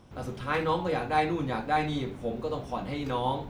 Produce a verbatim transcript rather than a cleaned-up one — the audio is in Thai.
แต่สุดท้ายน้องก็อยากได้นู่นอยากได้นี่ผมก็ต้องผ่อนให้น้อง